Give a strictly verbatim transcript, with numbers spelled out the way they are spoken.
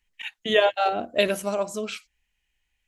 Ja, ey, das war auch so spannend.